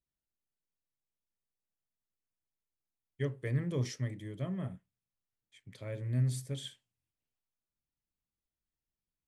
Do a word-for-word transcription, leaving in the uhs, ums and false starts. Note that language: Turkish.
Yok, benim de hoşuma gidiyordu ama şimdi Tywin Lannister